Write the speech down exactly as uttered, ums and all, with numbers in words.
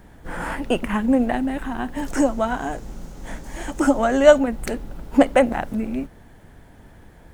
อีกครั้งหนึ่งได้ไหมคะเผื่อว่าเผื่อว่าเรื่องมันจะไม่เป็นแบบนี้